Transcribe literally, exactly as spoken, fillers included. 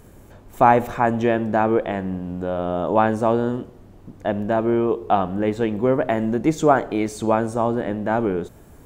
five hundred millimeter W and uh, one thousand millimeter W um, laser engraver, and this one is one thousand millimeter W.